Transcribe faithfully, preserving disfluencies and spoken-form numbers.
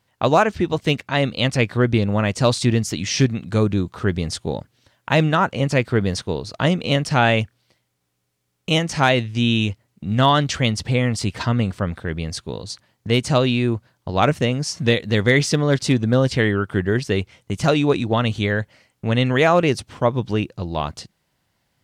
A lot of people think I am anti-Caribbean when I tell students that you shouldn't go to Caribbean school. I am not anti-Caribbean schools. I am anti, anti the non-transparency coming from Caribbean schools. They tell you a lot of things. They're, they're very similar to the military recruiters. They, they tell you what you want to hear, when in reality it's probably a lot.